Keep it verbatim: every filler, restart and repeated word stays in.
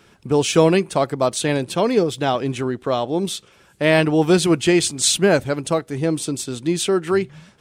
Bill Schoening, talk about San Antonio's now injury problems. And we'll visit with Jason Smith. Haven't talked to him since his knee surgery.